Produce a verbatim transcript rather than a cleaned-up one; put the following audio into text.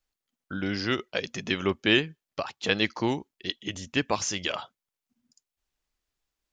Le jeu a été développé par Kaneko et édité par Sega.